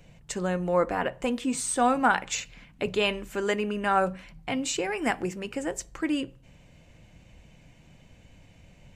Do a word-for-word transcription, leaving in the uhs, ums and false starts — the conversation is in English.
to learn more about it. Thank you so much again for letting me know and sharing that with me, because that's pretty